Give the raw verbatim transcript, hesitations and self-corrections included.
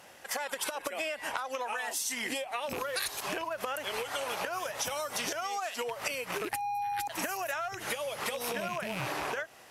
Traffic stop again, I will arrest you. Yeah, I'll arrest you. Do it, buddy. And we're going to do it. Charge you. Do it. Your ignorance. Do it, Ode. Go it. Go for it. Do it. They're